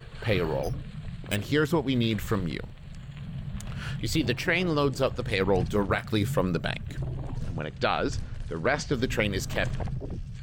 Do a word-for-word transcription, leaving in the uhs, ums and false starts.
payroll, and here's what we need from you. You see, the train loads up the payroll directly from the bank. And when it does, the rest of the train is kept